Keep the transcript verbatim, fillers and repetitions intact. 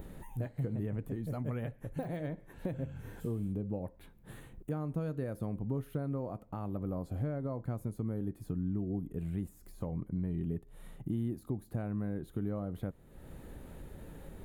Jag kunde ge mig tusan på det. Underbart. Jag antar att det är som på börsen då, att alla vill ha så hög avkastning som möjligt till så låg risk som möjligt. I skogstermer skulle jag översätta